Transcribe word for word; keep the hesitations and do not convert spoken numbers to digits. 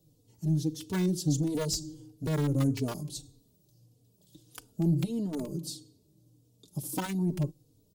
and whose experience has made us better at our jobs. When Dean Rhodes, a fine Republican,